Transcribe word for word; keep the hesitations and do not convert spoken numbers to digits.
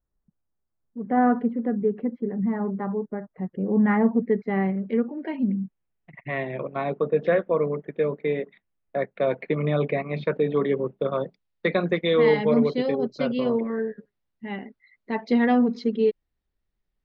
ওটা কিছুটা দেখেছিলাম, হ্যাঁ ওর ডাবল পার্ট থাকে, ও নায়ক হতে চায় এরকম কাহিনী। হ্যাঁ, ও নায়ক হতে চায়, পরবর্তীতে ওকে একটা ক্রিমিনাল গ্যাং এর সাথে জড়িয়ে পড়তে হয়। সেখান থেকে ও হ্যাঁ এবং সেও পরবর্তীতে হচ্ছে উদ্ধার গিয়ে পাওয়া। ওর, হ্যাঁ তার চেহারাও হচ্ছে গিয়ে